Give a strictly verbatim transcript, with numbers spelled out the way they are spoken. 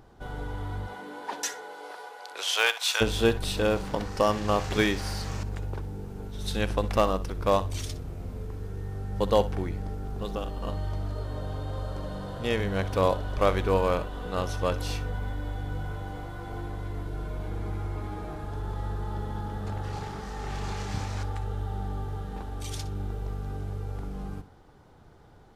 Życie, życie, fontanna, please. Czy nie fontana, tylko wodopój. No da, a. Nie wiem, jak to prawidłowo nazwać.